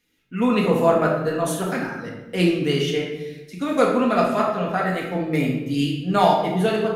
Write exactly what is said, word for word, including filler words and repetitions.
L'unico format del nostro canale. E invece, siccome qualcuno me l'ha fatto notare nei commenti, no, episodio